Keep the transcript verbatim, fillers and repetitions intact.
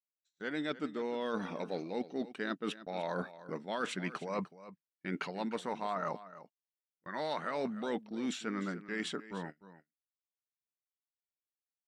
Sitting at the door of a local campus bar, the Varsity Club, in Columbus, Ohio, when all hell broke loose in an adjacent room.